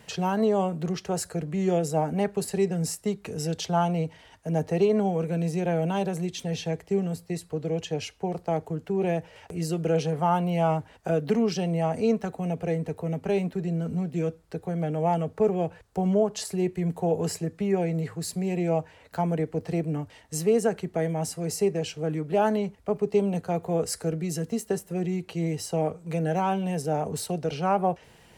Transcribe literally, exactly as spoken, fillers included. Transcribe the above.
Članijo društva skrbijo za neposreden stik z člani na terenu, organizirajo najrazličnejše aktivnosti z področja športa, kulture, izobraževanja, druženja in tako naprej in tako naprej in tudi nudijo tako imenovano prvo pomoč slepim, ko oslepijo in jih usmerijo, kamor je potrebno. Zveza, ki pa ima svoj sedež v Ljubljani, pa potem nekako skrbi za tiste stvari, ki so generalne za vso državo.